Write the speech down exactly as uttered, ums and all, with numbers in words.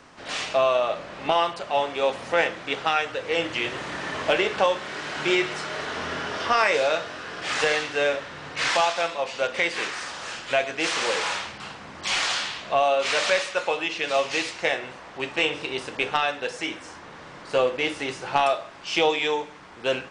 uh, mount on your frame behind the engine a little bit higher than the bottom of the cases, like this way. Uh, the best position of this can, we think, is behind the seats. So this is how show you the